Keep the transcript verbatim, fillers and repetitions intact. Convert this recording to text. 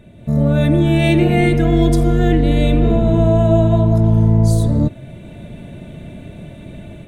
Premier-né d'entre les morts.